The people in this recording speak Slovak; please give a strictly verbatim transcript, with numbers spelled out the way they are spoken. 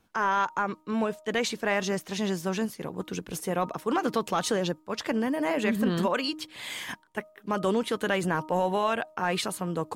A, a môj vtedajší frajer, že je strašne, že zožen si robotu, že proste rob. A furt ma do toho tlačil, že počkaj, ne, ne, ne, že ja chcem mm-hmm. tvoriť. Tak ma donútil teda ísť na pohovor a išla som do